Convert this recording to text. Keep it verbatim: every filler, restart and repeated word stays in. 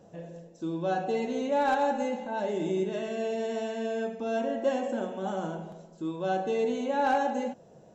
सुबह तेरी याद आई रे परदेसमा, सुबह तेरी याद